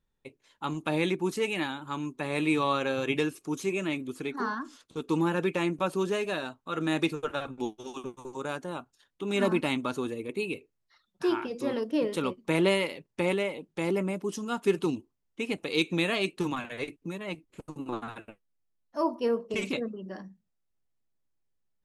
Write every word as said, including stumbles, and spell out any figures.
हम पहेली पूछेंगे ना, हम पहेली और रिडल्स पूछेंगे ना एक दूसरे को। हाँ तो तुम्हारा भी टाइम पास हो जाएगा, और मैं भी थोड़ा बोर हो रहा था, तो मेरा भी हाँ। टाइम पास हो जाएगा, ठीक है। ठीक हाँ है, तो चलो चलो, खेलते। पहले पहले पहले मैं पूछूंगा, फिर तुम। ठीक है, एक मेरा एक तुम्हारा, एक मेरा एक तुम्हारा। ओके ओके, ठीक है, चलेगा।